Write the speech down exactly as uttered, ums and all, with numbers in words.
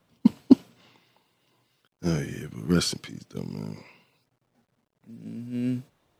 Oh, yeah, but rest in peace, though, man. Mm-hmm.